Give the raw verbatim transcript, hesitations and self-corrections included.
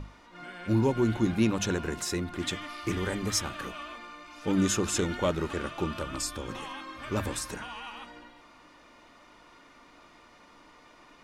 Un luogo in cui il vino celebra il semplice e lo rende sacro. Ogni sorso è un quadro che racconta una storia, la vostra.